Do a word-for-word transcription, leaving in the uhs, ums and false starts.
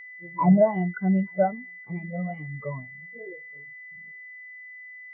I know where I'm coming from, and I know where I'm going.